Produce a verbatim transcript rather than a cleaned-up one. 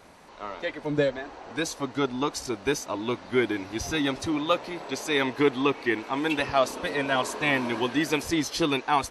All right. Take it from there, man. This for good looks to this I look good in. You say I'm too lucky, just say I'm good looking. I'm in the house spitting outstanding. Well, these M Cs chilling out.